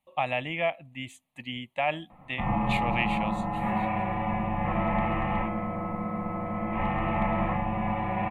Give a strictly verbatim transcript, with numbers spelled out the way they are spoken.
a la Liga Distrital de Chorrillos.